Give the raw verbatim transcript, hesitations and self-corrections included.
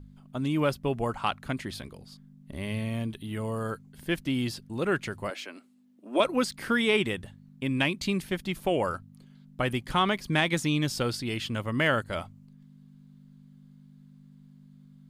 on the U S Billboard Hot Country Singles. And your fifties literature question. What was created in nineteen fifty-four by the Comics Magazine Association of America?